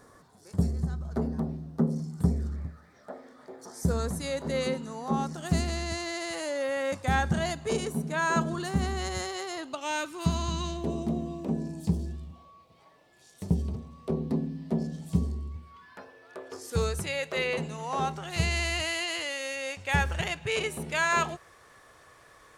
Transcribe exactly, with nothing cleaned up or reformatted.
Société nous entrée, quatre épices qu'a roulé, bravo. Société nous entrée, quatre épices qu'a roulé.